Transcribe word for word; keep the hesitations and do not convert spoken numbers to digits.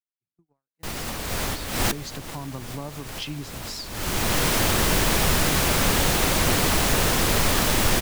who are in based upon the love of Jesus.